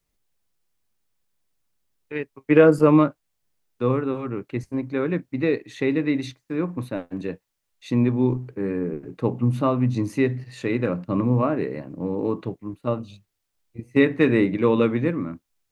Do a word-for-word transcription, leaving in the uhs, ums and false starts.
Evet, bu biraz ama doğru doğru, kesinlikle öyle. Bir de şeyle de ilişkisi yok mu sence? Şimdi bu e, toplumsal bir cinsiyet şeyi de var, tanımı var ya, yani o, o toplumsal cinsiyetle de ilgili olabilir mi?